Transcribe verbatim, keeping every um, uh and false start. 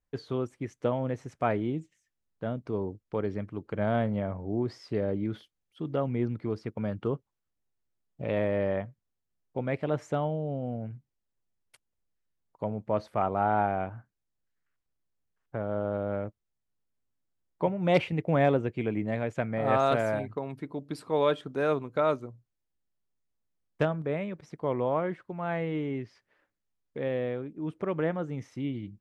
pessoas que estão nesses países, tanto, por exemplo, Ucrânia, Rússia e o Sudão mesmo que você comentou, é, como é que elas são, como posso falar, como mexe com elas aquilo ali, né? Essa, me- Ah, sim, essa como fica o psicológico dela, no caso? também o psicológico, mas é, os problemas em si,